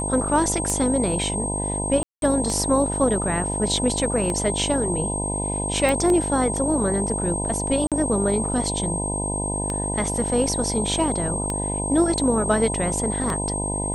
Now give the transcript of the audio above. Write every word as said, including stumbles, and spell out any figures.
On cross-examination, based on the small photograph which Mister Graves had shown me, she identified the woman in the group as being the woman in question. As the face was in shadow, knew it more by the dress and hat,